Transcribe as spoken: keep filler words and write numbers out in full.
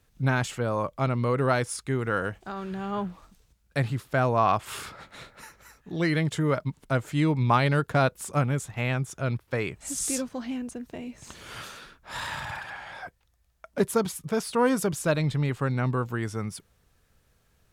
Nashville on a motorized scooter. Oh, no. And he fell off, leading to a, a few minor cuts on his hands and face. His beautiful hands and face. It's ups- this story is upsetting to me for a number of reasons.